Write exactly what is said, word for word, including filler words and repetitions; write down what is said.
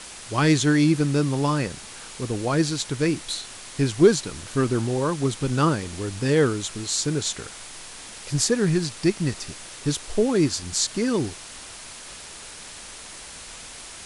wiser even than the lion, or the wisest of apes. His wisdom, furthermore, was benign where theirs was sinister. Consider his dignity, his poise and skill.